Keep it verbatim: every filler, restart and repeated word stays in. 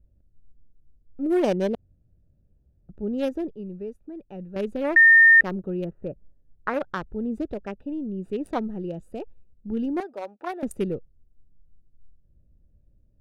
মোৰ এনে আপুনি এজন ইনভেষ্টমেণ্ট এডভাইজাৰৰ কাম কৰি আছে আৰু আপুনি যে টকাখিনি নিজেই চম্ভালি আছে বুলি মই গম পোৱা নাছিলোঁ।